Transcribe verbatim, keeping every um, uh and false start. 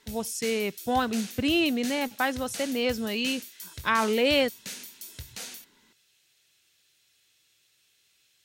você põe, imprime, né? Faz você mesmo aí a letra.